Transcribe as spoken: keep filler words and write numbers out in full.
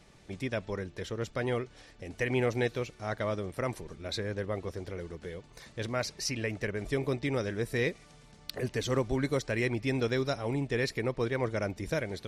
emitida por el Tesoro español, en términos netos, ha acabado en Frankfurt, la sede del Banco Central Europeo. Es más, sin la intervención continua del B C E, el Tesoro Público estaría emitiendo deuda a un interés que no podríamos garantizar en estos